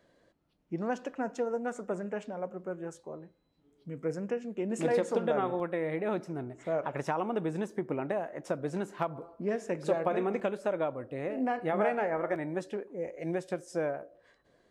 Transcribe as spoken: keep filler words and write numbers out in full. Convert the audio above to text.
ఇన్వెస్టర్కి నచ్చే విధంగా అసలు ప్రెజెంటేషన్ ఎలా ప్రిపేర్ చేసుకోవాలి, మీ ప్రెజెంటేషన్కి ఎన్ని స్లైడ్స్ చెప్తుంటే నాకు ఒకటి ఐడియా వచ్చిందండి. అక్కడ చాలా మంది బిజినెస్ పీపుల్, అంటే it's a business hub. Yes exactly. పది మంది కలుస్తారు కాబట్టి ఎవరైనా ఎవరికైనా ఇన్వెస్ట్ ఇన్వెస్టర్స్